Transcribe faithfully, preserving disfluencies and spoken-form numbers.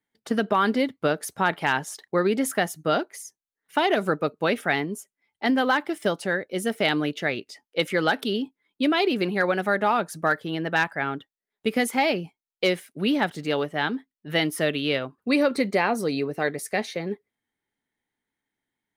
to the Bonded Books podcast, where we discuss books, fight over book boyfriends, and the lack of filter is a family trait. If you're lucky, you might even hear one of our dogs barking in the background. Because hey, if we have to deal with them, then so do you. We hope to dazzle you with our discussion,